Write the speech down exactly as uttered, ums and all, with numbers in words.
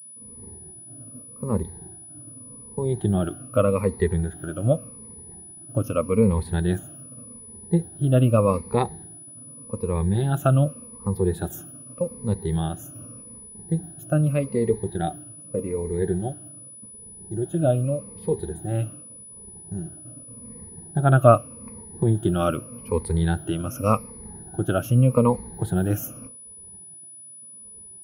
かなり雰囲気のある柄が入っているんですけれども、こちらブルーのお品です。で、左側が、こちらは綿麻の半袖シャツとなっています。で、下に履いているこちら、スペリオール エル の色違いのショーツですね。うん。なかなか雰囲気のあるショーツになっていますが、こちら新入荷のお品です。